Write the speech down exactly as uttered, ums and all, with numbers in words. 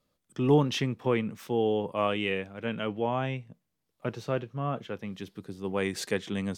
launching point for our year. I don't know why I decided March. I think just because of the way scheduling has